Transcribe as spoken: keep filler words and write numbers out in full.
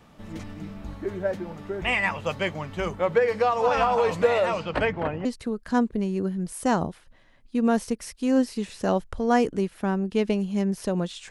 Who happy on the trip? Man, that was a big one too. A big one got away, oh, always man, does. That was a big one. Is to accompany you himself. You must excuse yourself politely from giving him so much trouble.